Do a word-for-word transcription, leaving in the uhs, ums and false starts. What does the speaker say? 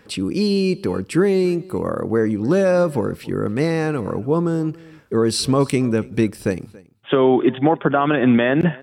to eat or drink or where you live or if you're a man or a woman, or is smoking the big thing? So it's more predominant in men.